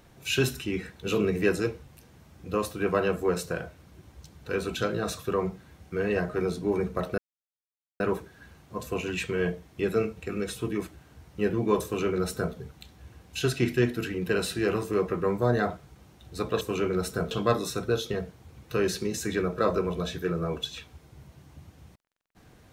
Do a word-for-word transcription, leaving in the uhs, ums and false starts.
wszystkich żądnych wiedzy do studiowania w W S T E. To jest uczelnia, z którą my, jako jeden z głównych partnerów, otworzyliśmy jeden kierunek studiów, niedługo otworzymy następny. Wszystkich tych, których interesuje rozwój oprogramowania, zapraszamy następny. Bardzo serdecznie, to jest miejsce, gdzie naprawdę można się wiele nauczyć.